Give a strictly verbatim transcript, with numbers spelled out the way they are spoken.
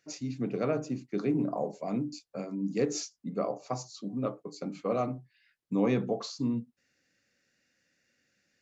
mit relativ geringem Aufwand ähm, jetzt, die wir auch fast zu hundert Prozent fördern, neue Boxen